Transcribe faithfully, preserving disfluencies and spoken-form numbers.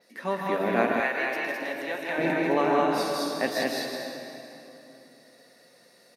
Cofio yr arferiad defnyddio gair glas ers